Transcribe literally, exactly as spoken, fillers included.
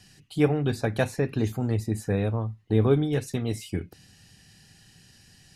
Tirant de sa cassette les fonds nécessaires, les remit à ces messieurs.